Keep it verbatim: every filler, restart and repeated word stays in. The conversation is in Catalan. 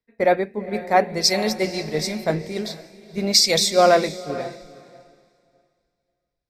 per haver publicat desenes de llibres infantils d'iniciació a la lectura.